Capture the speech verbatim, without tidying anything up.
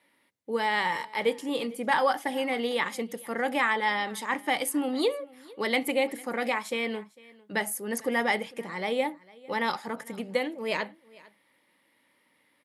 وقالت لي انت بقى واقفة هنا ليه؟ عشان تتفرجي على مش عارفة اسمه مين، ولا انت جاية تتفرجي عشانه؟ بس والناس كلها بقى ضحكت عليا وانا احرجت جدا، وهي قعدت